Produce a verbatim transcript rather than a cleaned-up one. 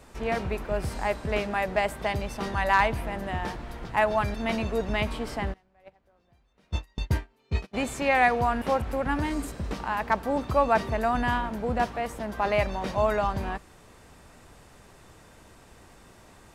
Here because I played my best tennis of my life and uh, I won many good matches and I'm very happy of that. This year I won four tournaments, uh, Acapulco, Barcelona, Budapest and Palermo, all on uh,